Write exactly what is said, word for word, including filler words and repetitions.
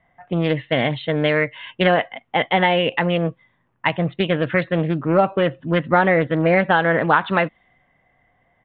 expecting you to finish, and they were, you know, and, and I, I mean, I can speak as a person who grew up with with runners and marathon and watching my